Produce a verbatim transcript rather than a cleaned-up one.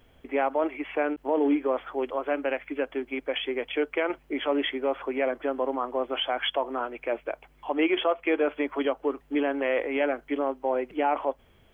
médiában, hiszen való igaz, hogy az emberek fizetőképessége csökken, és az is igaz, hogy jelen pillanatban a román gazdaság stagnálni kezdett. Ha mégis azt kérdeznék, hogy akkor mi lenne jelen pillanatban egy járható